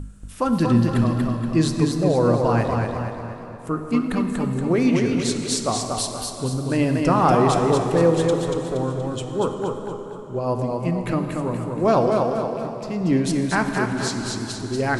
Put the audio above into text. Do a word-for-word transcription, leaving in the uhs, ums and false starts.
Funded income is the more abiding, for income from wages stops when the man dies or fails to perform his work, while the income from wealth continues after he ceases to be active.